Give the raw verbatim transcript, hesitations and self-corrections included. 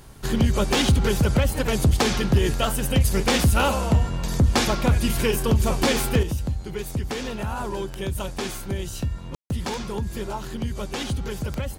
Über dich, du bist der Beste, wenn's um Stinken geht. Das ist nix für dich, ha? Verkack die Frist und verpiss dich. Du willst gewinnen, ja, Roadkill sagt es nicht. Die Runde und wir lachen über dich, du bist der Beste.